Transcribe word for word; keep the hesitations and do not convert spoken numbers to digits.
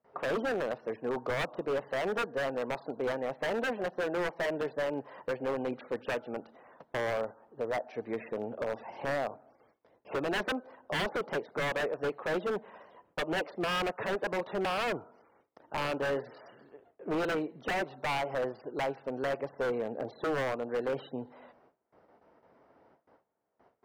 equation. And if there's no God to be offended, then there mustn't be any offenders. And if there are no offenders, then there's no need for judgment or the retribution of hell. Humanism also takes God out of the equation, but makes man accountable to man, and is really judged by his life and legacy and, and so on in relation